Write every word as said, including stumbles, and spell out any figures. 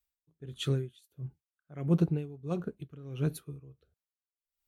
перед человечеством, а работать на его благо и продолжать свой род.